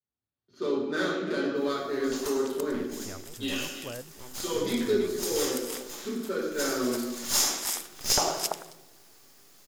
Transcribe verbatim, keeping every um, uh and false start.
So now he got to go out there and score twenty. Yep. Yeah. Fled. So he could have scored two touchdowns